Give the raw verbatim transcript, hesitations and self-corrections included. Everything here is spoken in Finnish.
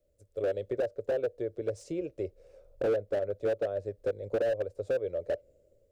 tulee, niin pitäisikö tälle tyypille silti ojentaa nyt jotain sitten niin kuin rauhallista sovinnon kättä?